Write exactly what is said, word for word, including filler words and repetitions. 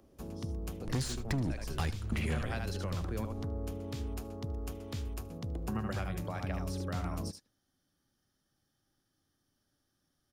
This dude, I could hear it. I had this growing up. We I remember having blackouts, brownouts.